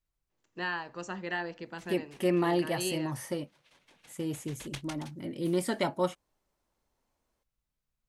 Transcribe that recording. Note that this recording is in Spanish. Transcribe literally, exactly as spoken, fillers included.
Nada, cosas graves que pasan Qué, en, qué en mal que nuestra hacemos, vida. sí. Sí, sí, sí. Bueno, en, en eso te apoyo.